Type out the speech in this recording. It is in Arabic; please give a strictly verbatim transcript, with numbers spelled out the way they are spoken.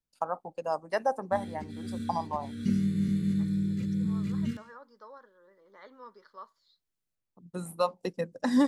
اتحركوا كده بجد هتنبهر يعني، تقولي سبحان الله يعني. اكيد اكيد، هو الواحد لو هيقعد يدور العلم ما بيخلصش. بالظبط كده.